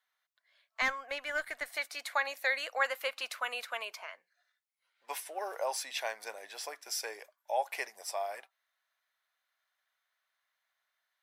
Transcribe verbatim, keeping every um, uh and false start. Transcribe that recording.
And maybe look at the fifty twenty thirty or the fifty twenty twenty ten. Before Elsie chimes in, I'd just like to say, all kidding aside,